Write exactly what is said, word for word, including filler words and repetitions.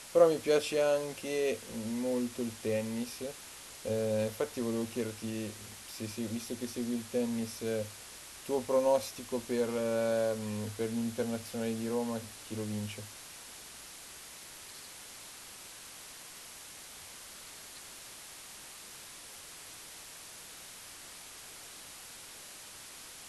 però mi piace anche molto il tennis. Eh, infatti volevo chiederti, se, se, visto che segui il tennis, tuo pronostico per, ehm, per gli internazionali di Roma, chi lo vince?